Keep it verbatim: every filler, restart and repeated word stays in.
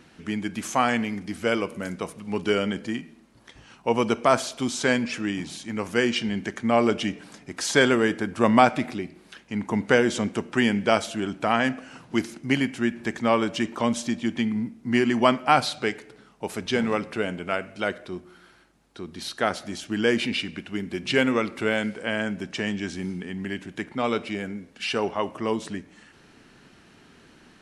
been the defining development of modernity. Over the past two centuries, innovation in technology accelerated dramatically in comparison to pre-industrial time, with military technology constituting merely one aspect of a general trend. And I'd like to, to discuss this relationship between the general trend and the changes in, in military technology and show how closely